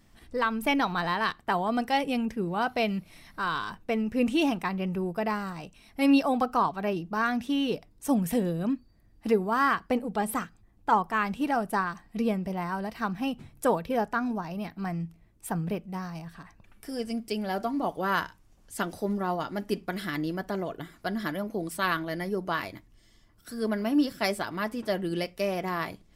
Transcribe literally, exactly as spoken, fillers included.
ล้ำเส้นออกมาแล้วล่ะแต่ว่ามันก็ยังถือว่าเป็นอ่าเป็นพื้นที่แห่งการเรียนรู้ก็ได้มันมีองค์ประกอบอะไรอีกบ้างที่ส่งเสริมหรือว่าเป็นอุปสรรคต่อการที่เราจะเรียนไปแล้วและทำให้โจทย์ที่เราตั้งไว้เนี่ยมันสำเร็จได้อะค่ะคือจริงๆแล้วต้องบอกว่าสังคมเราอ่ะมันติดปัญหานี้มาตลอดนะปัญหาเรื่องโครงสร้างและนโยบายนะคือมันไม่มีใครสามารถที่จะรื้อและแก้ได้